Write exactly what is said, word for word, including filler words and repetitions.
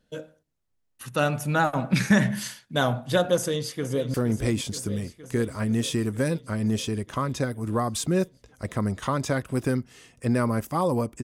Portanto, não. Não, já pensei em escrever. Referring patients to me. Good. I initiate event. I initiate a contact with Rob Smith. I come in contact with him. And now my follow-up